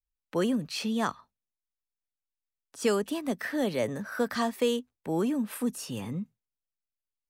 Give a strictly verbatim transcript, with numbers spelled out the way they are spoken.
不用吃药。酒店的客人喝咖啡不用付钱。